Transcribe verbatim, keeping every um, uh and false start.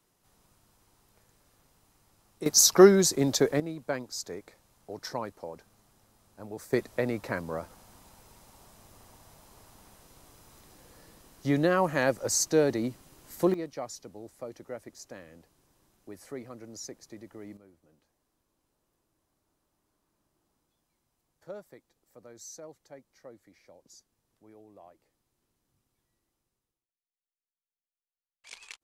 It screws into any bank stick or tripod and will fit any camera. You now have a sturdy, fully adjustable photographic stand with three hundred sixty degree movement. Perfect for those self-take trophy shots we all like.